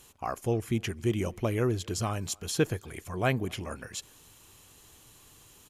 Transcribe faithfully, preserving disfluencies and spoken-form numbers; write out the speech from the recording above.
Our full-featured video player is designed specifically for language learners.